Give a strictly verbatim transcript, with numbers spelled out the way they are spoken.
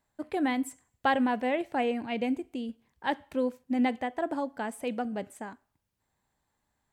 documents para ma-verify yung identity at proof na nagtatrabaho ka sa ibang bansa.